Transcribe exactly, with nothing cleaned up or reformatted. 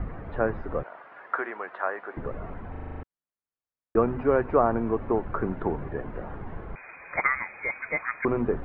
잘 쓰거나 그림을 잘 그리거나 연주할 줄 아는 것도 큰 도움이 된다. 보는데